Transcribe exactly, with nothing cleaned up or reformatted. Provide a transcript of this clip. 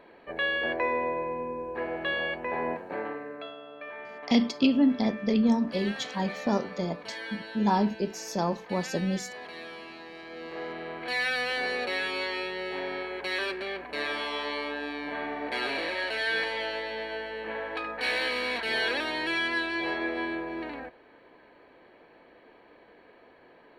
And even at the young age, I felt that life itself was a mystery.